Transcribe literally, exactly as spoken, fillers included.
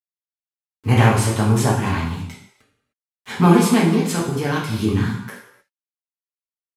Nedalo se tomu zabránit. Mohli jsme něco udělat jinak?